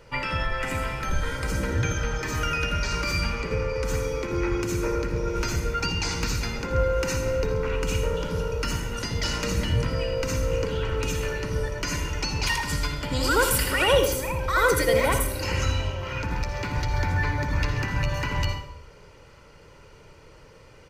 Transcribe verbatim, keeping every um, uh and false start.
Looks great! On to the next.